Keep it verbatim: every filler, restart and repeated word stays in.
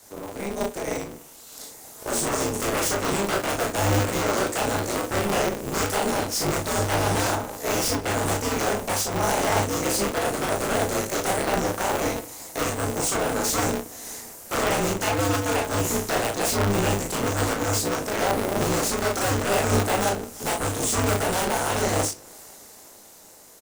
Por lo mismo creen, pues no me interesa el libro, porque cada vez que yo el canal de Openway, mi canal, si me toca ganar, es siempre negativo, el paso más allá, y que siempre la temperatura que está arreglando el cable, el concurso de la nación, pero lamentablemente la consulta de la clase dominante que no es la nación anterior, y eso no trae el canal, la construcción del canal, las áreas